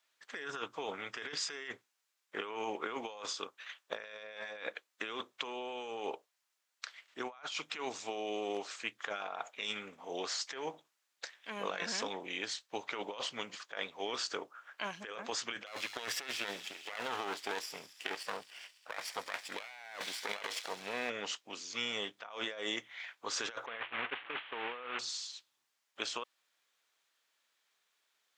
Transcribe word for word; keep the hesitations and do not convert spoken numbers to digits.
Beleza, pô, me interessei. Eu, eu gosto. É, eu tô. Eu acho que eu vou ficar em hostel lá em Uhum, São Luís, porque eu gosto muito de ficar em hostel pela uhum, possibilidade de conhecer gente, já no hostel, assim, que são quartos compartilhados, tem áreas comuns, cozinha e tal, e aí você já conhece muitas pessoas, pessoas